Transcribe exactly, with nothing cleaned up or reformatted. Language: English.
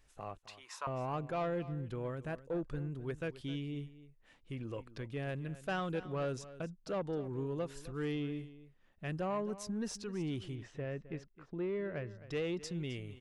Thought he saw a garden door that opened with a key. He looked again and found it was a double rule of three. And all its mystery, he said, is clear as day to me.